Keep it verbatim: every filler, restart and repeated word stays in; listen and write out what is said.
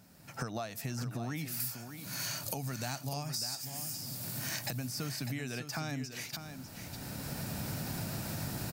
her life. His her grief, life, his grief over that loss, over that loss had been so severe that, so at times, severe that at times